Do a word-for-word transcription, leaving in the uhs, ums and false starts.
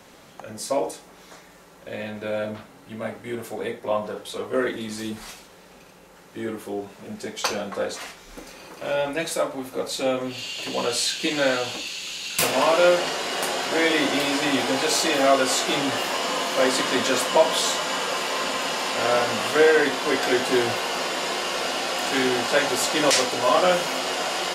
and salt, and um, you make beautiful eggplant dip. So very easy, beautiful in texture and taste. Um, next up we've got some, if you want to skin a tomato, really easy. You can just see how the skin basically just pops. Um, very quickly to to take the skin off the tomato.